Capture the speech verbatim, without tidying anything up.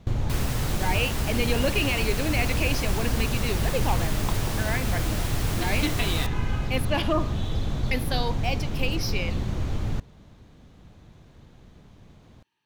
right? And then you're looking at it, you're doing the education. What does it make you do? Let me call that. All right, right? Yeah. And so, and so education